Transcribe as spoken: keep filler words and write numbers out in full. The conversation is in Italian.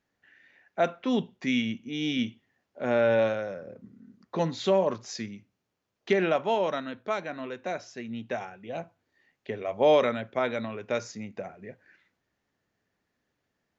a tutti i eh, consorzi che lavorano e pagano le tasse in Italia, che lavorano e pagano le tasse in Italia,